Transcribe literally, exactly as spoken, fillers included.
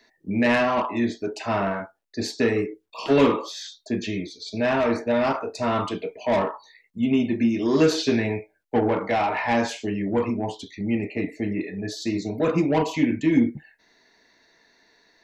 Now is the time to stay close to Jesus. Now is not the time to depart. You need to be listening for what God has for you, what he wants to communicate for you in this season, what he wants you to do